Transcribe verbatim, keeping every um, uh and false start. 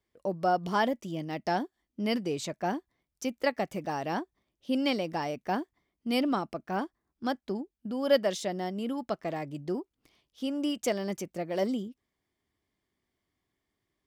ಒಬ್ಬ ಭಾರತೀಯ ನಟ, ನಿರ್ದೇಶಕ, ಚಿತ್ರಕಥೆಗಾರ, ಹಿನ್ನೆಲೆ ಗಾಯಕ, ನಿರ್ಮಾಪಕ ಮತ್ತು ದೂರದರ್ಶನ ನಿರೂಪಕರಾಗಿದ್ದು, ಹಿಂದಿ ಚಲನಚಿತ್ರಗಳಲ್ಲಿ